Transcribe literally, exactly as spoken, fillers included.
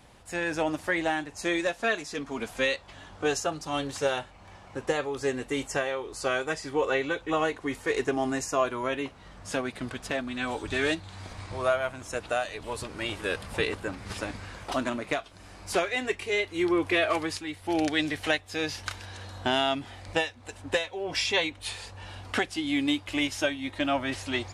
On the Freelander two, they're fairly simple to fit, but sometimes uh, the devil's in the detail. So this is what they look like. We fitted them on this side already, so we can pretend we know what we're doing. Although having said that, it wasn't me that fitted them, so I'm going to make up. So in the kit you will get obviously four wind deflectors. Um, they're, they're all shaped pretty uniquely, so you can obviously